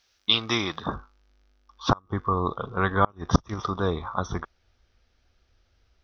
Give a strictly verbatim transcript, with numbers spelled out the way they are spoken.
Indeed, some people regard it still today as the